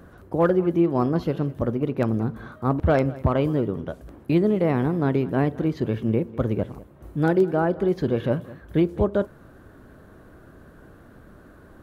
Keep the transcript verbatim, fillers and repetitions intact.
കോടതി വിധി വന്ന ശേഷം പ്രതികരിക്കാമെന്ന് അഭിപ്രായം പറയുന്നവരുണ്ട്. ഇതിനിടെയാണ് നടി ഗായത്രി സുരേഷിൻ്റെ പ്രതികരണം. നടി ഗായത്രി സുരേഷ് റിപ്പോർട്ടർ